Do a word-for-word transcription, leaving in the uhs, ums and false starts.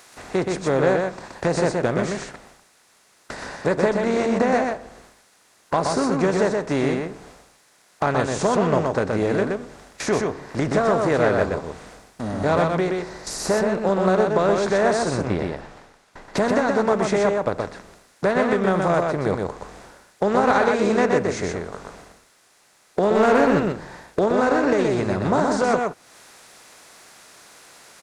Hiç böyle pes etmemiş. Ve tebliğinde asıl gözettiği, hani son nokta diyelim, şu, لِتَغْفِرَ لَهُ. Ya Rabbi sen onları bağışlayasın diye. Kendi adıma bir şey yapmadım. Benim bir menfaatim yok. Onlar aleyhine de bir şey yok. Onların onların lehine mahza